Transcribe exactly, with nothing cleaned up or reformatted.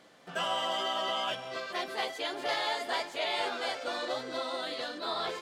Та все чим же зачем ми ту лунную ночь.